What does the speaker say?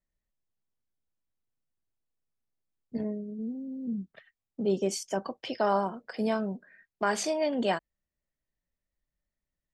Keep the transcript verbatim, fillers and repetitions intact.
음. 근데 이게 진짜 커피가 그냥 마시는 게